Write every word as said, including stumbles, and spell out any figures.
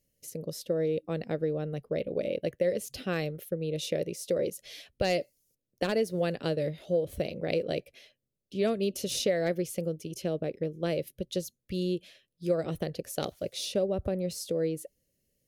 single story on everyone like right away. Like there is time for me to share these stories, but that is one other whole thing, right? Like you don't need to share every single detail about your life, but just be your authentic self. Like show up on your stories